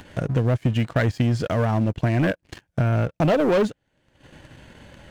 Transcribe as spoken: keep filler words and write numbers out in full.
uh, the refugee crises around the planet. Uh, another was